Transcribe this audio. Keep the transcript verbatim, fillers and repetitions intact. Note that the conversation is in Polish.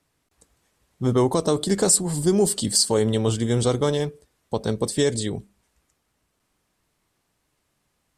"Wybełkotał kilka słów wymówki w swoim niemożliwym żargonie, potem potwierdził."